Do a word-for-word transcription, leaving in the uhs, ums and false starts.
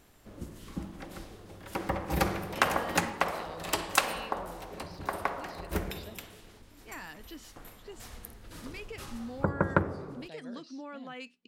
Yeah, just just make it more, make it look more like,